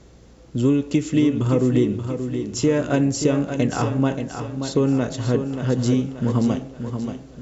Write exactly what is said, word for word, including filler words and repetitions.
Zulkifli Baharudin, Chia An Siang and Ahmad Sonaj Haji Muhammad.